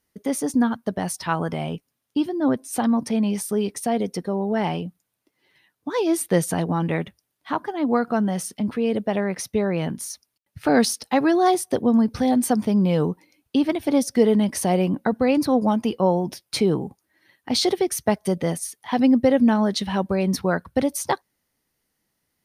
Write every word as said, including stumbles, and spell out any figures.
that this is not the best holiday, even though it's simultaneously excited to go away. Why is this, I wondered? How can I work on this and create a better experience? First, I realized that when we plan something new, even if it is good and exciting, our brains will want the old, too. I should have expected this, having a bit of knowledge of how brains work, but it snuck